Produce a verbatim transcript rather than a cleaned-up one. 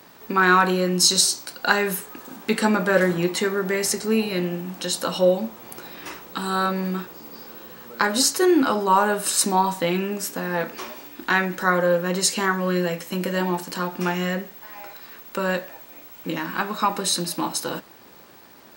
my audience. Just I've become a better YouTuber basically, and just a whole. Um, I've just done a lot of small things that I'm proud of. I just can't really like think of them off the top of my head, but yeah, I've accomplished some small stuff.